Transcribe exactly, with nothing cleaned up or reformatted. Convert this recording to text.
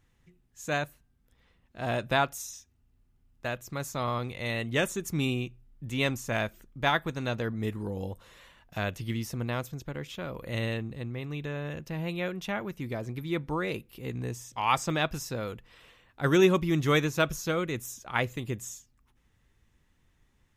Seth, uh, that's that's my song. And yes, it's me, D M Seth, back with another mid-roll uh, to give you some announcements about our show and, and mainly to, to hang out and chat with you guys and give you a break in this awesome episode. I really hope you enjoy this episode. It's I think it's